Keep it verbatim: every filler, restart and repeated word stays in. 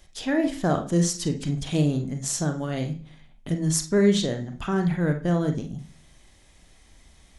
Carrie felt this to contain, in some way, an aspersion upon her ability.